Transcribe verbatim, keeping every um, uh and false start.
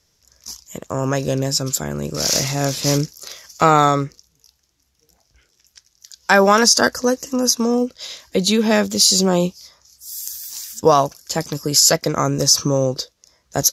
And oh my goodness, I'm finally glad I have him. Um, I want to start collecting this mold. I do have, this is my, well, technically second on this mold. That's